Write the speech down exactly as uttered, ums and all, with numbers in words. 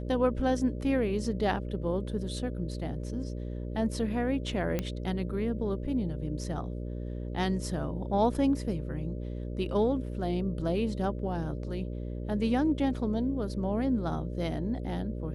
There were pleasant theories adaptable to the circumstances, and Sir Harry cherished an agreeable opinion of himself, and so, all things favoring, the old flame blazed up wildly, and the young gentleman was more in love then and for